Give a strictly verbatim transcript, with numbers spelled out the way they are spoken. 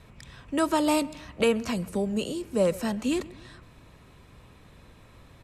Novaland đem thành phố Mỹ về Phan Thiết.